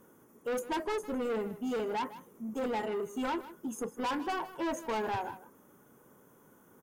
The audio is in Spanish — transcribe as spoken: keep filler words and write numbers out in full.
Está construido en piedra de la región y su planta es cuadrada.